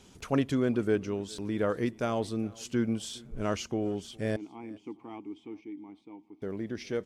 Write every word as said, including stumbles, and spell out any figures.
twenty-two individuals lead our eight thousand students in our schools, and I am so proud to associate myself with their leadership.